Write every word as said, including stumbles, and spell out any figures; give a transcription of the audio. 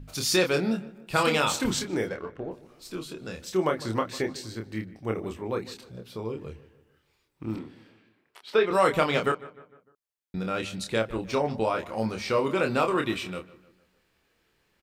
To seven, coming still, up. Still sitting there, that report. Still sitting there. Still makes as much sense as it did when it was released. Absolutely. Hmm. Stephen Rowe coming up in the nation's capital. John Blake on the show. We've got another edition of